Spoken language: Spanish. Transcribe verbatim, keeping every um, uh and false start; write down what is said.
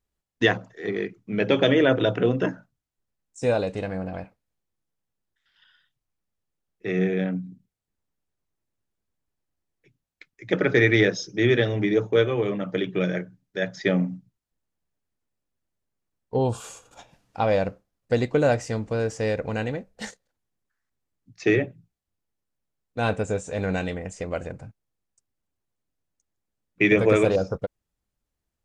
Ya, eh, ¿me toca a mí la, la pregunta? Sí, dale, tírame una, a ver. Eh, ¿qué preferirías? ¿Vivir en un videojuego o en una película de, ac- de acción? Uf, a ver, película de acción puede ser un anime. Sí, No, entonces en un anime, cien por ciento. Siento que estaría videojuegos. súper.